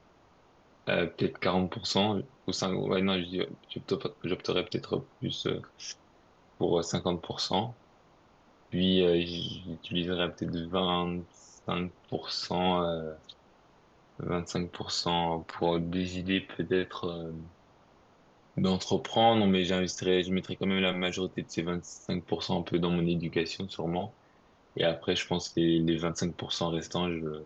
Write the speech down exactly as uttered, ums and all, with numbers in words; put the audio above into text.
Euh, peut-être quarante pour cent ou cinq, ouais, non, je dis- j'opte- j'opterais peut-être plus euh, pour euh, cinquante pour cent. Puis, euh, j'utiliserais peut-être vingt-cinq pour cent, euh, vingt-cinq pour cent pour des idées peut-être euh, d'entreprendre, mais j'investirais, je mettrais quand même la majorité de ces vingt-cinq pour cent un peu dans mon éducation, sûrement. Et après, je pense que les, les vingt-cinq pour cent restants, je,